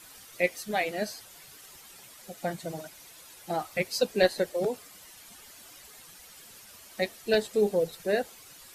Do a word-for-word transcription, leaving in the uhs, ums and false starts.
x minus uh, x plus two x plus two whole square